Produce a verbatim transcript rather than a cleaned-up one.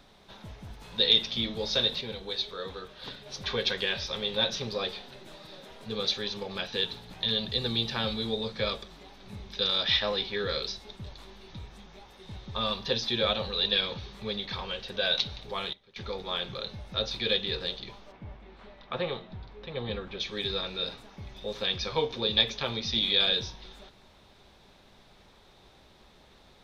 the eighth key, we'll send it to you in a whisper over Twitch, I guess. I mean, that seems like the most reasonable method. And in the meantime, we will look up the Heli Heroes. Um, Tedastudo, I don't really know when you commented that. Why don't you put your gold mine? But that's a good idea. Thank you. I think I'm, I think I'm gonna just redesign the whole thing. So hopefully next time we see you guys,